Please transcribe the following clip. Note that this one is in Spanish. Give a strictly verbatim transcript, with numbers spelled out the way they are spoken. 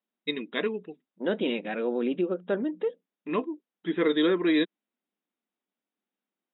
Tiene un cargo, po. ¿No tiene cargo político actualmente? No, si se retiró de Providencia.